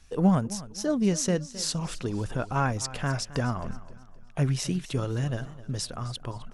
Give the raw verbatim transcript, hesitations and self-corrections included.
Once, Sylvia said softly with her eyes cast down, "I received your letter, Mister Osborne."